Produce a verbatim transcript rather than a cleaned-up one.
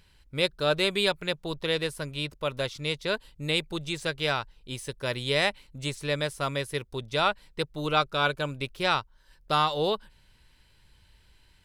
में कदें बी अपने पुत्तरै दे संगीत प्रदर्शनें च नेईं पुज्जी सकेआ, इस करियै जिसलै में समें सिर पुज्जा ते पूरा कार्यक्रम दिक्खेआ तां ओह्